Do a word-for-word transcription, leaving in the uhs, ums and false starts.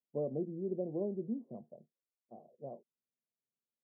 where maybe you'd have been willing to do something. Uh, you know,